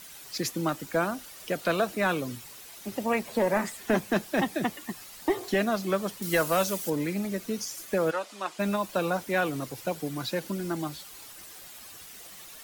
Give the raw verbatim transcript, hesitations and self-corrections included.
συστηματικά και από τα λάθη άλλων. Είστε πολύ τυχερός. Και ένας λόγος που διαβάζω πολύ είναι γιατί έτσι θεωρώ ότι μαθαίνω από τα λάθη άλλων, από αυτά που μας έχουν να μας